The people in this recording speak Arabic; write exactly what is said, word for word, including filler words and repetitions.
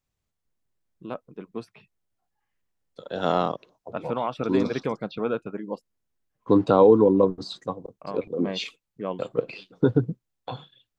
لا ديل بوسكي. يا الله. ألفين وعشرة دي انريكي ما كانش بدأ تدريب اصلا. كنت هقول والله بس اتلخبطت. اه يلا ماشي. ماشي يلا. يلا.